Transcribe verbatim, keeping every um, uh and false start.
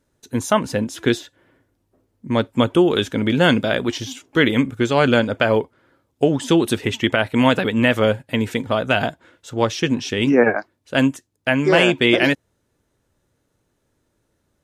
in some sense, because my my daughter's going to be learning about it, which is brilliant, because I learned about all sorts of history back in my day, but never anything like that. So why shouldn't she? Yeah. And and yeah, maybe and. It,